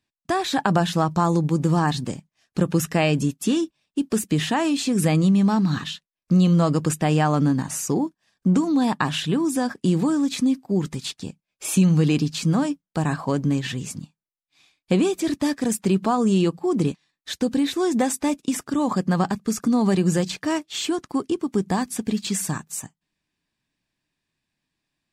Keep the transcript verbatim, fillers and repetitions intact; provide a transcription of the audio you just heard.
Таша обошла палубу дважды, пропуская детей и поспешающих за ними мамаш, немного постояла на носу, думая о шлюзах и войлочной курточке, символе речной пароходной жизни. Ветер так растрепал ее кудри, что пришлось достать из крохотного отпускного рюкзачка щетку и попытаться причесаться.